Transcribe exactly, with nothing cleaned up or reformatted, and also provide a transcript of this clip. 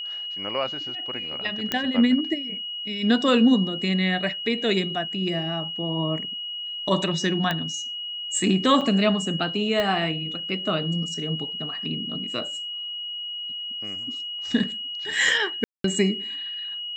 Si no lo haces es por ignorante principalmente. Lamentablemente, eh, no todo el mundo tiene respeto y empatía por otros seres humanos. Si todos tendríamos empatía y respeto, el mundo sería un poquito más lindo, quizás. Ujú. Sí.